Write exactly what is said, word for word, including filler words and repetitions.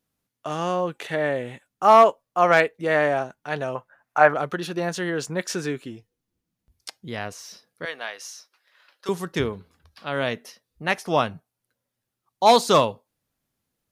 Okay. Oh, alright. Yeah, yeah, yeah, I know. I'm I'm pretty sure the answer here is Nick Suzuki. Yes. Very nice. Two for two. All right. Next one. Also,